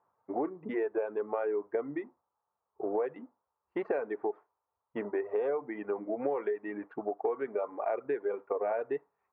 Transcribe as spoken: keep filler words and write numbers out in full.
ngondi e dande maayo Gambi waɗi hitaande fof yimɓe heewɓe ina ngumo leyɗeele tubakoɓe ngam arde weltorade